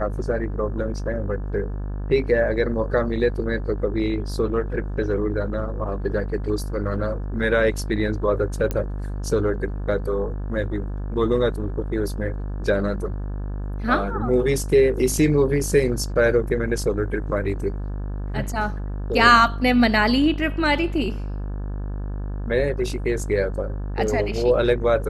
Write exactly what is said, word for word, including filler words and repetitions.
काफी सारी प्रॉब्लम्स हैं, बट ठीक है, अगर मौका मिले तुम्हें तो कभी सोलो ट्रिप पे जरूर जाना, वहाँ पे जाके दोस्त बनाना। मेरा एक्सपीरियंस बहुत अच्छा था सोलो ट्रिप का, तो मैं भी बोलूंगा तुमको कि उसमें जाना तुम। और हाँ। मूवीज के इसी मूवी से इंस्पायर होके मैंने सोलो ट्रिप मारी थी। अच्छा, क्या तो आपने मनाली ही ट्रिप मारी थी? मैं ऋषिकेश गया था, तो अच्छा वो ऋषि। अलग बात